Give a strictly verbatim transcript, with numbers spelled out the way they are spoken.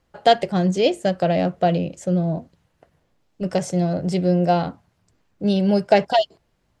ったって感じだからやっぱり、その、昔の自分が、にもう一回帰